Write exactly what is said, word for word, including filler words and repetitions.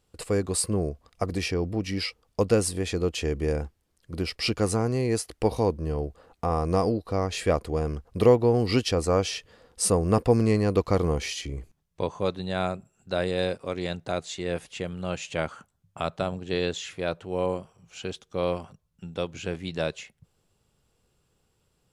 twojego snu, a gdy się obudzisz, odezwie się do ciebie. Gdyż przykazanie jest pochodnią, a nauka światłem, drogą życia zaś są napomnienia do karności. Pochodnia daje orientację w ciemnościach, a tam, gdzie jest światło, wszystko dobrze widać.